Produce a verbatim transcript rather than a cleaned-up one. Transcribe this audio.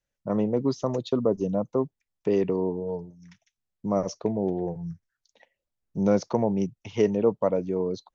A mí me gusta mucho el vallenato, pero más como, no es como mi género para yo escuchar